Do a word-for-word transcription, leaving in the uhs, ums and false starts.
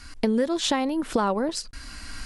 and little shining flowers.